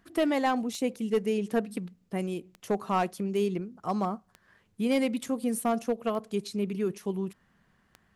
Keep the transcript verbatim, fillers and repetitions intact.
Muhtemelen bu şekilde değil. Tabii ki hani çok hakim değilim ama yine de birçok insan çok rahat geçinebiliyor. Çoluğu